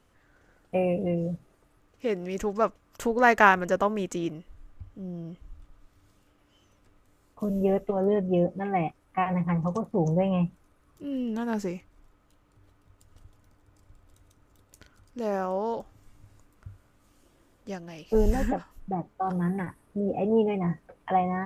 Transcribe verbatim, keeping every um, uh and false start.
เออเออเห็นมีทุกแบบทุกรายการมันจะต้องมีจีนอืมคนเยอะตัวเลือกเยอะนั่นแหละการแข่งขันเขาก็สูงด้วยไงอืมนั่นน่ะสิแล้วยังไงเออนอกจากแบบตอนนั้นอ่ะมีไอ้นี่ด้วยนะอะไรนะ